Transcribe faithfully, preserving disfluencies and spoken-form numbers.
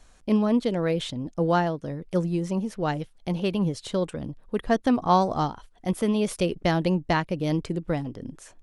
In one generation, a Wilder, ill-using his wife and hating his children, would cut them all off and send the estate bounding back again to the Brandons.